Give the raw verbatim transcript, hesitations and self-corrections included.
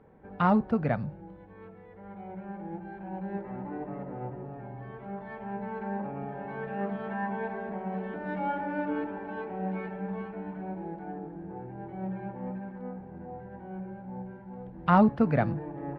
Autogram. Autogram.